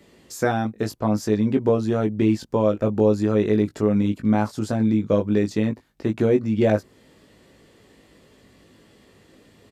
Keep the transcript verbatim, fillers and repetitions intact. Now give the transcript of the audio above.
سم اسپانسرینگ بازی‌های بیسبال و بازی‌های الکترونیک مخصوصاً لیگ آف لجند تکه‌های دیگه است.